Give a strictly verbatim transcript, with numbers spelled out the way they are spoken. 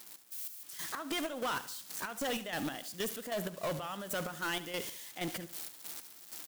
I'll give it a watch. I'll tell you that much. Just because the Obamas are behind it and con-